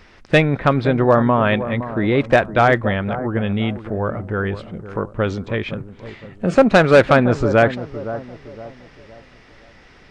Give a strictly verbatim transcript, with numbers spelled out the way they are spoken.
thing comes into our mind and create that diagram that we're going to need for a various for a presentation. And sometimes I find this is actually